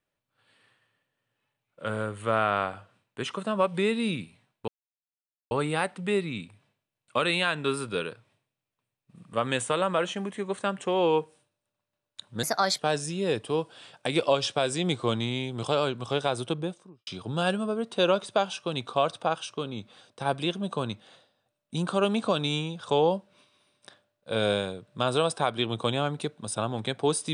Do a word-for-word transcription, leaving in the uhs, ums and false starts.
و بهش گفتم باید بری، باید بری، آره این اندازه داره. و مثالم براش این بود که گفتم تو مثل آشپزیه، تو اگه آشپزی میکنی میخوای میخوای غذاتو بفروشی، خب معلومه باید تراکت پخش کنی، کارت پخش کنی، تبلیغ میکنی، این کارو میکنی. خب منظورم از تبلیغ میکنی همین که مثلا ممکن پستی